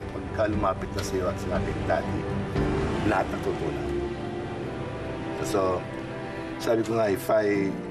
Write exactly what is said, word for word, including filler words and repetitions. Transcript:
Pagka lumapit na sa'yo at sinabi, Daddy, lahat natutunan. So, sabi ko nga, if I